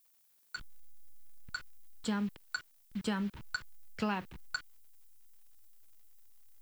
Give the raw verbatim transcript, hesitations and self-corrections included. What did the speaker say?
jump, jump, clap.